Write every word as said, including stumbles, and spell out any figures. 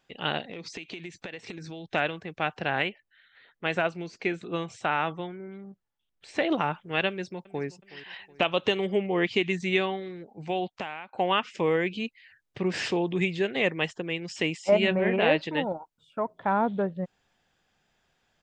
Ah, eu sei que eles parece que eles voltaram um tempo atrás, mas as músicas que eles lançavam, não- sei lá, não era a mesma coisa. Tava tendo um rumor que eles iam voltar com a Ferg pro show do Rio de Janeiro, mas também não sei É se é verdade, né? mesmo? Chocada, gente.